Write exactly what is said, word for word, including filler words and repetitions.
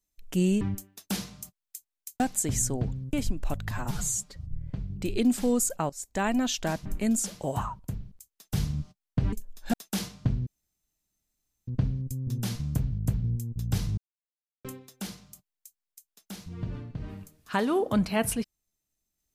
G hört sich so. Kirchenpodcast. Die Infos aus deiner Stadt ins Ohr. Hallo und herzlich